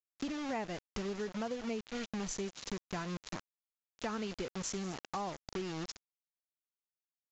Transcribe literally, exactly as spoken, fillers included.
Peter Rabbit delivered Mother Nature's message to Johnny Chuck. Johnny didn't seem at all pleased.